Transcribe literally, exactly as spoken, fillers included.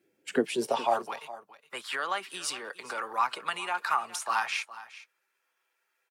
Subscriptions the hard way. Make your life easier and go to rocketmoney dot com slash